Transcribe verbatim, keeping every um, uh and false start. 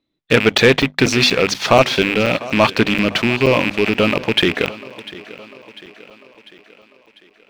Er betätigte sich als Pfadfinder, machte die Matura und wurde dann Apotheker.